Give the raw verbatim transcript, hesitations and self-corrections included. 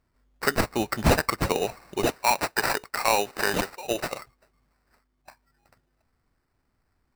Principal Consecutor was Archbishop Karl Joseph Alter.